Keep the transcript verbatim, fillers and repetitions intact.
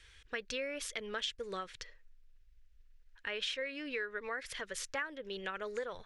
My dearest and much beloved, I assure you your remarks have astounded me not a little.